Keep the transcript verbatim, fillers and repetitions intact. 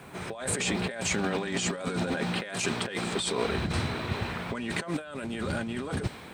fly fishing catch and release rather than a catch and take facility. When you come down and you, and you look at